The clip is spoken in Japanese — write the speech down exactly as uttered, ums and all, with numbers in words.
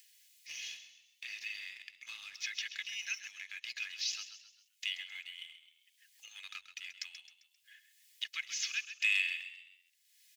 じゃあ逆になんで俺が理解したっていうふうに思うのかっていうと、やっぱりそれって